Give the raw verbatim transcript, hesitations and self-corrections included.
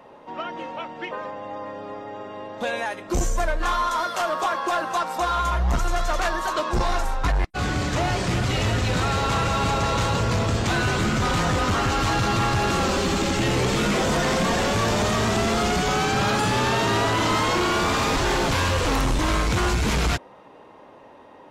Pulling out the coupe for the law, dans le parc, toi le parc froid, passe dans ta belle, ça te brosse. Hey, Virginia,